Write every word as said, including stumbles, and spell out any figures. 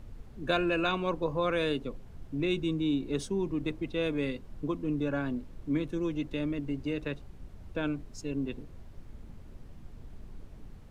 galle laamorgo hoorejo leydi ndi e suudu députéɓe goɗɗodirani métre uji temedde jeetati tan serndirde.